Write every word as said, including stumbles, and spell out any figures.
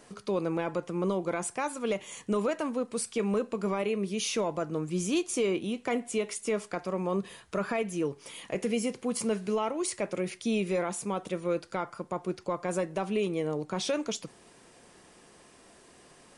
Мы об этом много рассказывали, но в этом выпуске мы поговорим еще об одном визите и контексте, в котором он проходил. Это визит Путина в Беларусь, который в Киеве рассматривают как попытку оказать давление на Лукашенко, чтобы